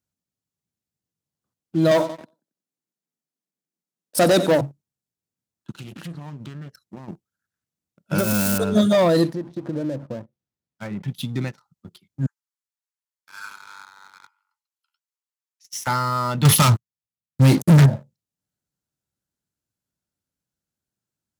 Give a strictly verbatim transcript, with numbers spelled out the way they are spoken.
Non, ça dépend. Donc elle est plus grande que deux mètres, waouh! Non, Heu non, non, elle est plus petite que deux mètres, ouais. Ah, elle est plus petite que deux mètres? OK. Mmh. C'est un dauphin. Oui.